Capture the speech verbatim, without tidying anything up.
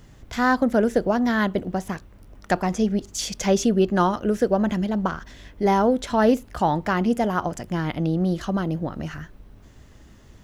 ถ้าคุณเฟิร์นรู้สึกว่างานเป็นอุปสรรคกับการใช้ใช้ชีวิตเนาะรู้สึกว่ามันทำให้ลำบากแล้วช้อยส์ของการที่จะลาออกจากงานอันนี้มีเข้ามาในหัวไหมคะ